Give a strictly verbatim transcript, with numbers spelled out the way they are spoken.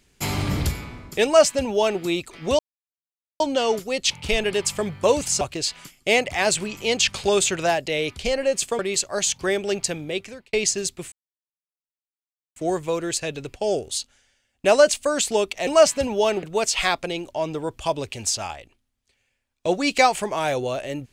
In less than one week, we'll know which candidates from both caucus, and as we inch closer to that day, candidates from parties are scrambling to make their cases before voters head to the polls. Now let's first look at in less than one what's happening on the Republican side. A week out from Iowa, and